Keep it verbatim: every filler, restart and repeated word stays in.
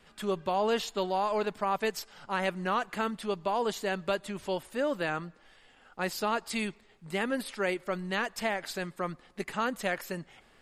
to abolish the law or the prophets. I have not come to abolish them, but to fulfill them. I sought to demonstrate from that text and from the context and